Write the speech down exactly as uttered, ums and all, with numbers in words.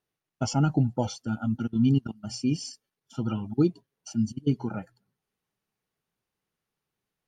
Façana composta amb predomini del massís sobre el buit, senzilla i correcta.